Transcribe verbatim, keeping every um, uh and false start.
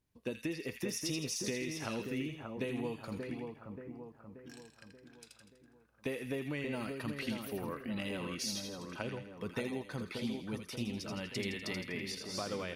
that this if this team stays healthy, they will compete. They they may not compete for an A L East title, but they will compete with teams on a day-to-day basis. By the way,